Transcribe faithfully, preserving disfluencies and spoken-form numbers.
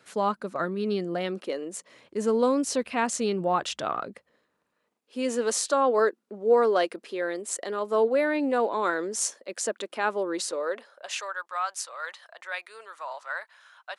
flock of Armenian lambkins, is a lone Circassian watchdog. He is of a stalwart, warlike appearance, and although wearing no arms, except a cavalry sword, a shorter broadsword, a dragoon revolver, a